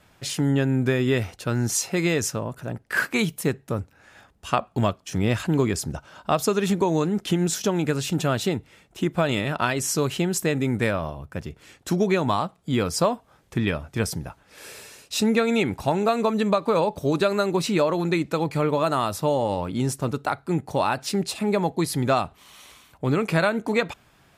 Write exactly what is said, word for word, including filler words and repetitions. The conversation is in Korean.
십 년대에 전 세계에서 가장 크게 히트했던 팝 음악 중에 한 곡이었습니다. 앞서 들으신 곡은 김수정님께서 신청하신 티파니의 I Saw Him Standing There까지 두 곡의 음악 이어서 들려드렸습니다. 신경희님, 건강검진 받고요. 고장난 곳이 여러 군데 있다고 결과가 나와서 인스턴트 딱 끊고 아침 챙겨 먹고 있습니다. 오늘은 계란국에